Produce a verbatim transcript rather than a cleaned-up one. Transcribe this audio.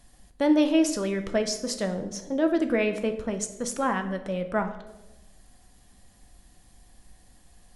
Then they hastily replaced the stones, and over the grave they placed the slab that they had brought.